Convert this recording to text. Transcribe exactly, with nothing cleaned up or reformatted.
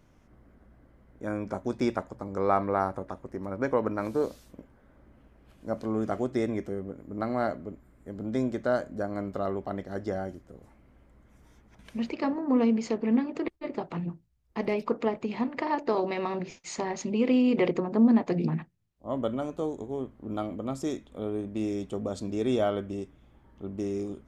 yang takuti, takut tenggelam lah atau takut gimana. Tapi kalau benang tuh nggak perlu ditakutin gitu. Benang mah yang penting kita jangan terlalu panik aja gitu. Berarti kamu mulai bisa berenang itu dari kapan lo? Ada ikut pelatihan kah atau memang bisa sendiri dari teman-teman atau gimana? Oh, berenang tuh aku benang benang sih lebih coba sendiri ya, lebih lebih